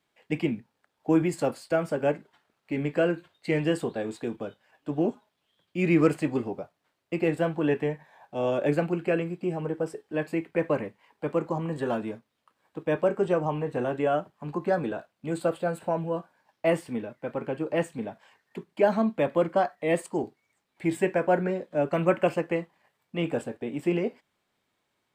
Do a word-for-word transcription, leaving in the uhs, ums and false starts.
लेकिन कोई भी सब्सटेंस अगर केमिकल चेंजेस होता है उसके ऊपर तो वो इरिवर्सिबल होगा। एक एग्जांपल लेते हैं, एग्जांपल uh, क्या लेंगे कि हमारे पास लेट्स से एक पेपर है, पेपर को हमने जला दिया, तो पेपर को जब हमने जला दिया हमको क्या मिला, न्यू सब्सटेंस फॉर्म हुआ, एस मिला, पेपर का जो एस मिला। तो क्या हम पेपर का एस को फिर से पेपर में कन्वर्ट कर सकते हैं? नहीं कर सकते। इसीलिए